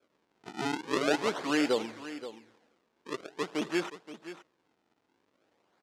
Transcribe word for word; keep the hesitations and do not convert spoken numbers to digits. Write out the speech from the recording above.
When they just read them, if we just, if we just